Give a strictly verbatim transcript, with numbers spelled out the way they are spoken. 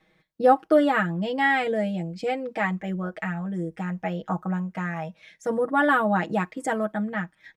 ยกตัวอย่างง่ายๆเลยอย่างเช่นการไปเวิร์กเอาต์หรือการไปออกกำลังกายสมมุติว่าเราอะอยากที่จะลดน้ำหนัก